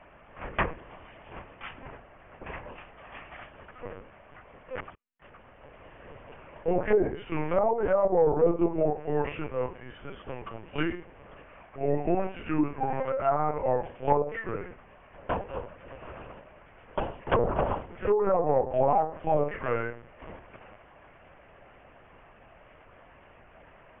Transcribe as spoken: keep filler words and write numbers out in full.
Okay, so now we have our reservoir portion of the system complete. What we're going to do is we're going to add our flood tray. Here we have our black flood tray.